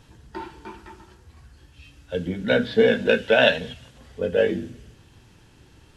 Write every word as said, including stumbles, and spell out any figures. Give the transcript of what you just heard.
I did not say at that time, but I